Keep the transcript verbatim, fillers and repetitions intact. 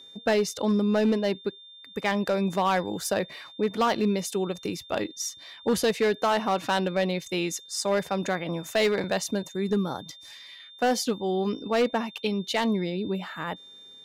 based on the moment they be- began going viral, so we've likely missed all of these boats. Also, if you're a diehard fan of any of these, sorry if I'm dragging your favourite investment through the mud. First of all, way back in January, we had